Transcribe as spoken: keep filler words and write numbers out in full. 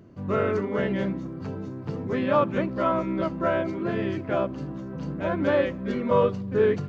bird winging, we all drink from the friendly cup and make the most big